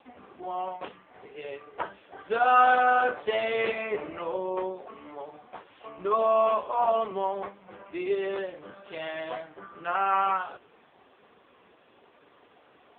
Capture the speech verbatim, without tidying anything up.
want it. Just say no more, no more. This cannot